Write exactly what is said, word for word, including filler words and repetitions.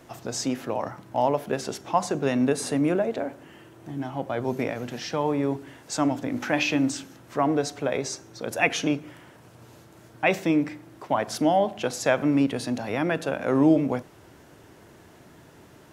of the seafloor. All of this is possible in this simulator, and I hope I will be able to show you some of the impressions from this place. So it's actually, I think, quite small, just seven meters in diameter, a room with